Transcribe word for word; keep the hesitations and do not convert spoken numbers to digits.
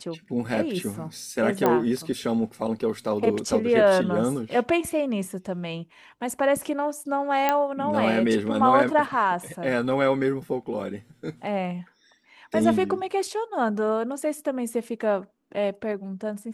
Tipo um É réptil. isso. Será que é o- isso Exato. que chamam, que falam que é o tal, do, tal dos Reptilianos. Eu reptilianos? pensei nisso também, mas parece que não, não é o, não Não é a é, é tipo mesma, uma não é, outra raça. é, não é o mesmo folclore. É. Mas eu fico Entendi. me questionando. Eu não sei se também você fica é, perguntando assim,